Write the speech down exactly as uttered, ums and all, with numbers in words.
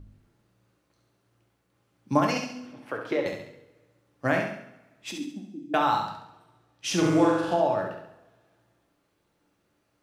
Money? Forget it, right? Should have job. Should have worked hard.